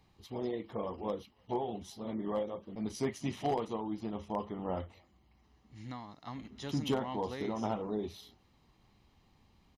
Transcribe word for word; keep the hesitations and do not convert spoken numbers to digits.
The twenty-eight car was, boom, slammed me right up. And the sixty-four is always in a fucking wreck. No, I'm just Two in the wrong place. They don't know how to race.